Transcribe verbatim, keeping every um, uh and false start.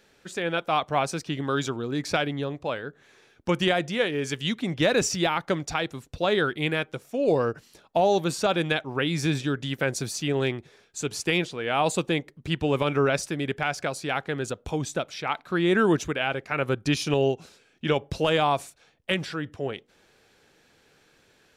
understand that thought process. Keegan Murray's a really exciting young player. But the idea is if you can get a Siakam type of player in at the four, all of a sudden that raises your defensive ceiling substantially. I also think people have underestimated Pascal Siakam as a post-up shot creator, which would add a kind of additional, you know, playoff entry point.